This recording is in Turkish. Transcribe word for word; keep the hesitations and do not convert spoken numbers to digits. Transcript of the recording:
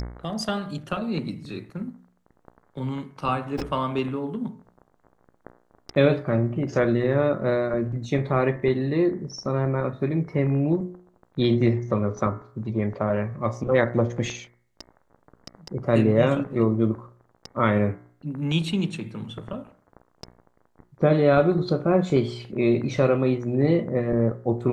Kaan, sen İtalya'ya gidecektin. Onun tarihleri falan belli oldu mu? Evet kanki İtalya'ya e, gideceğim tarih belli. Sana hemen söyleyeyim. Temmuz yedi sanırsam gideceğim tarih. Aslında yaklaşmış Temmuz. İtalya'ya yolculuk. Aynen. Niçin gidecektin bu sefer? İtalya abi bu sefer şey e, iş arama izni e, oturum